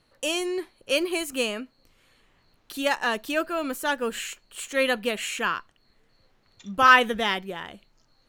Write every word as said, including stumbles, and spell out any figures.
in in his game, Ki- uh, Kyoko and Masako sh- straight up get shot by the bad guy.